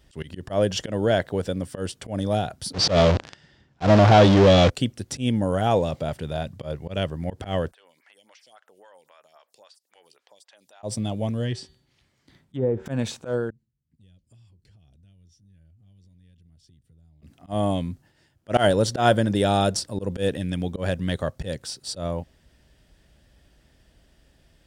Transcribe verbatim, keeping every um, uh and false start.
week, you're probably just going to wreck within the first twenty laps. So I don't know how you uh, keep the team morale up after that, but whatever, more power to him. He almost shocked the world at uh, plus, what was it, plus ten thousand that one race? Yeah, he finished third. Yeah. Oh, God, that was, yeah, I was on the edge of my seat for that one. Um, but all right, let's dive into the odds a little bit, and then we'll go ahead and make our picks. So